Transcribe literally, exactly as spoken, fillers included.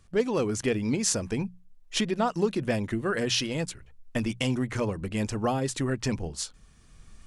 Bigelow is getting me something." She did not look at Vancouver as she answered, and the angry color began to rise to her temples.